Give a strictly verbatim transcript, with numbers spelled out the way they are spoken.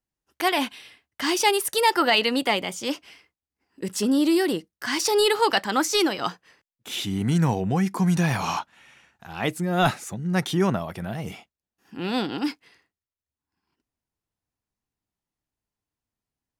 彼、会社に好きな子がいるみたいだし、うちにいるより会社にいる方が楽しいのよ。君の思い込みだよ。あいつがそんな器用なわけない。うん。